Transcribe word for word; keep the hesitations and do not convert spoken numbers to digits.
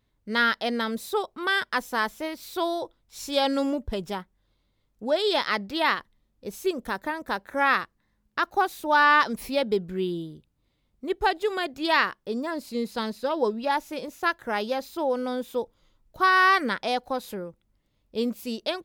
na ɛnam so ma asase so hyeɛ no mu pagya. Wei yɛ ade a ɛsi nkakra nkakra a akɔ so a mfeɛ bebree. Nipa dwumadi a ɛnya nsunsuansoɔ wɔ wiase nsakrayɛ so no nso kwaa na ɛrekɔ soro. Enti